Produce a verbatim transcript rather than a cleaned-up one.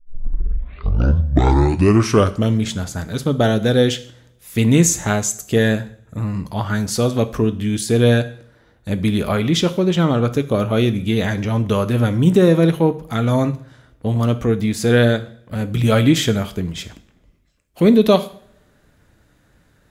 برادرش رو حتما میشناسن. اسم برادرش فینیس هست که آهنگساز و پرودیوسر بیلی آیلیش. خودش هم البته کارهای دیگه انجام داده و میده، ولی خب الان به عنوان پرودیوسر بیلی آیلیش شناخته میشه. خب این دوتا